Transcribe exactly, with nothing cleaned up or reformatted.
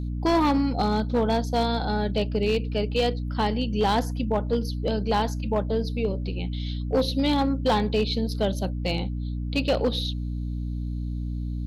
को हम थोड़ा सा डेकोरेट करके, या खाली ग्लास की बॉटल्स ग्लास की बॉटल्स भी होती हैं, उसमें हम प्लांटेशंस कर सकते हैं। ठीक है, उस